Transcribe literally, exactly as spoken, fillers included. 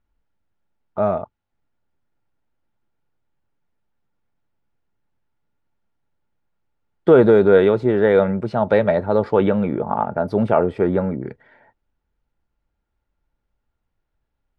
嗯，对对对，尤其是这个，你不像北美，他都说英语哈，咱从小就学英语。